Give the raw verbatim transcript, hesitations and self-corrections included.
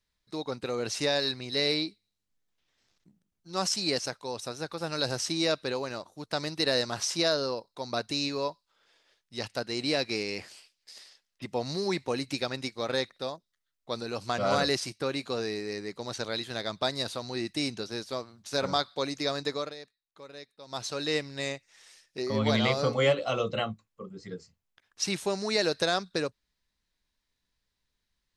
Tuvo controversial Milei. No hacía esas cosas, esas cosas no las hacía, pero bueno, justamente era demasiado combativo y hasta te diría que tipo muy políticamente incorrecto, cuando los Claro, manuales históricos de, de- de cómo se realiza una campaña son muy distintos. Es son- ser más claro. políticamente corre- correcto, más solemne. Eh, Como que mi ley fue muy bueno, a, a lo Trump, por decir así. sí, fue muy a lo Trump, pero